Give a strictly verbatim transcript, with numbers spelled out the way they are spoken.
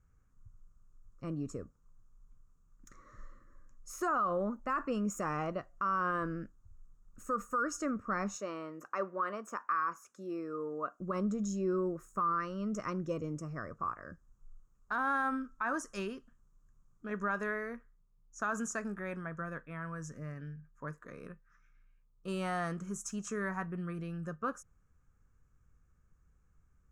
and YouTube. So that being said, um, for first impressions, I wanted to ask you, when did you find and get into Harry Potter? Um, I was eight. My brother, so I was in second grade and my brother Aaron was in fourth grade. And his teacher had been reading the books.